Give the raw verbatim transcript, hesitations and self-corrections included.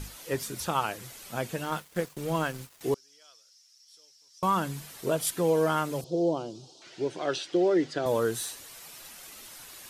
it's a tie. I cannot pick one or the other. So for fun, let's go around the horn with our storytellers